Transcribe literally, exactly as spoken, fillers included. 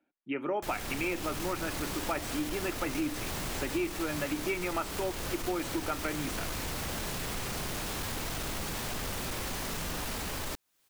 Европа имеет возможность выступать с единых позиций, содействуя наведению мостов и поиску компромисса.